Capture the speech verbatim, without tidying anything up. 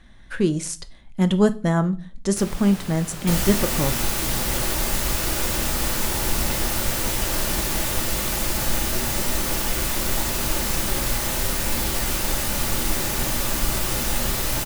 priest, and with them disappointments and difficulties.